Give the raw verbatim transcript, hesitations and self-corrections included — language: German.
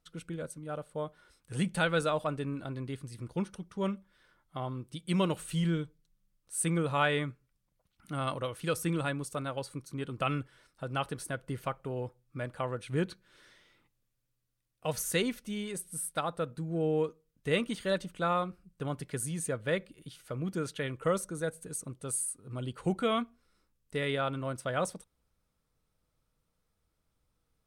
gespielt als im Jahr davor. Das liegt teilweise auch an den, an den defensiven Grundstrukturen, ähm, die immer noch viel Single-High äh, oder viel aus Single-High-Mustern heraus funktioniert und dann halt nach dem Snap de facto Man-Coverage wird. Auf Safety ist das Starter-Duo, denke ich, relativ klar. Damontae Kazee ist ja weg. Ich vermute, dass Jalen Kearse gesetzt ist und dass Malik Hooker, der ja einen neuen Zwei-Jahres-Vertrag